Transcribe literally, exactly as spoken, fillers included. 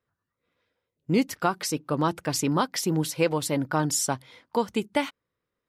Nyt kaksikko matkasi Maximus hevosen kanssa kohti tähtiä.